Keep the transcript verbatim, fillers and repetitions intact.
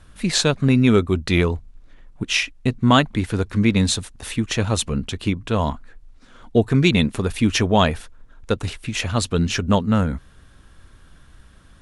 He certainly knew a good deal, which it might be for the convenience of the future husband to keep dark, or convenient for the future wife that the future husband should not know.